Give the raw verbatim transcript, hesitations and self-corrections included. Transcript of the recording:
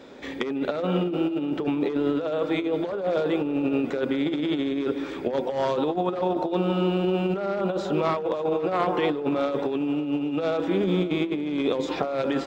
إن أنتم إلا في ضلال كبير وقالوا لو كنا نسمع أو نعقل ما كنا في أصحاب